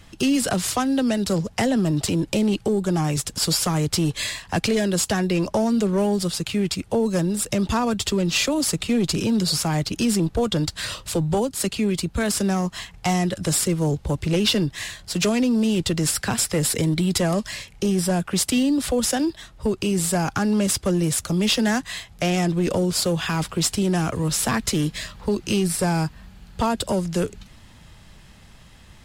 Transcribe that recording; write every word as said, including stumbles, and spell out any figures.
is a fundamental element in any organized society. A clear understanding on the roles of security organs empowered to ensure security in the society is important for both security personnel and the civil population. So joining me to discuss this in detail is uh, Christine Forson, who is uh, UNMISS Police Commissioner, and we also have Christina Rosati, who is uh, part of the